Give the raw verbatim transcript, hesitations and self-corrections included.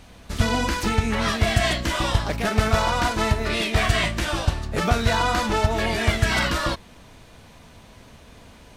Tutti a carnevale e balliamo.